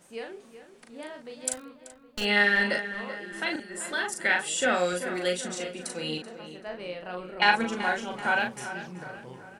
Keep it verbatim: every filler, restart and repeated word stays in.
And finally, this last graph shows the relationship between average and marginal product